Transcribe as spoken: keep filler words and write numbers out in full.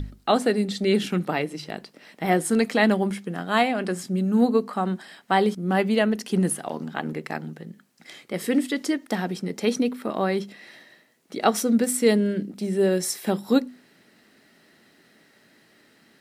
außer den Schnee schon bei sich hat. Daher ist so eine kleine Rumspinnerei und das ist mir nur gekommen, weil ich mal wieder mit Kindesaugen rangegangen bin. Der fünfte Tipp, da habe ich eine Technik für euch, die auch so ein bisschen dieses verrückte